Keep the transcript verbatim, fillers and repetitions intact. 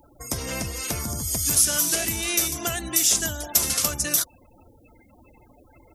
دوستم داری من بیشتر خاطر